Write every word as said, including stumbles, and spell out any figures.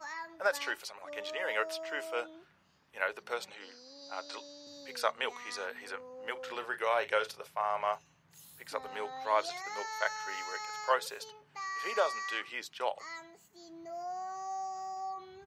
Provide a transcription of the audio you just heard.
And that's true for something like engineering, or it's true for, you know, the person who uh, picks up milk. He's a he's a milk delivery guy. He goes to the farmer, picks up the milk, drives it to the milk factory where it gets processed. If he doesn't do his job,